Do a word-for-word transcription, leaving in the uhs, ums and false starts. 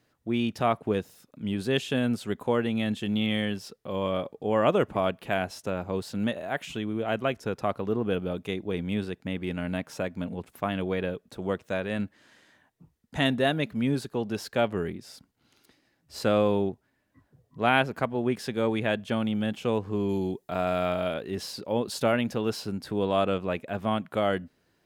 We talk with musicians, recording engineers, or or other podcast uh, hosts. And actually, we, I'd like to talk a little bit about Gateway Music. Maybe in our next segment, we'll find a way to, to work that in. Pandemic musical discoveries. So last a couple of weeks ago, we had Joni Mitchell, who uh, is starting to listen to a lot of like avant-garde